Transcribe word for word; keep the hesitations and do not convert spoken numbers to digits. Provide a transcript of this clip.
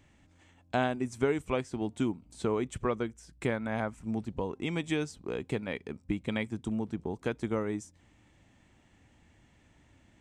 And it's very flexible too. So each product can have multiple images, uh, can be connected to multiple categories.